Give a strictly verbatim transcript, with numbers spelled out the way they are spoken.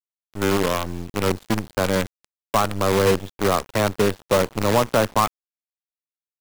through, um, you know, the student center, finding my way just throughout campus. But, you know, once I find